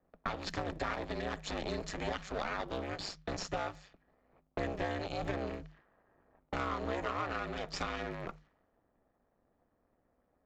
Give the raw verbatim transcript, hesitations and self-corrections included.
I was going to dive in actually into the actual albums and stuff. And then even um, later on on that time,